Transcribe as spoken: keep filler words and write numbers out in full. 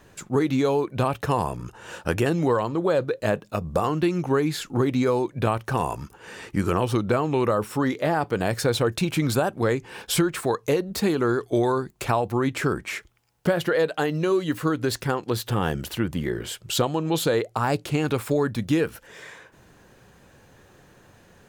radio dot com. Again, we're on the web at abounding grace radio dot com. You can also download our free app and access our teachings that way. Search for Ed Taylor or Calvary Church. Pastor Ed, I know you've heard this countless times through the years. Someone will say, I can't afford to give.